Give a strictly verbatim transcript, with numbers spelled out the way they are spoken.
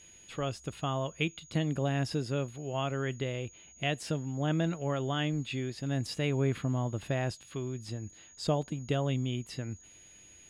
For us to follow eight to ten glasses of water a day, add some lemon or lime juice, and then stay away from all the fast foods and salty deli meats and